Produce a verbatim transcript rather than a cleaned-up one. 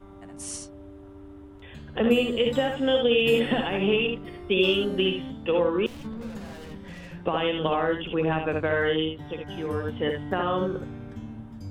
I mean, it definitely, I hate seeing these stories. By and large, we have a very secure system.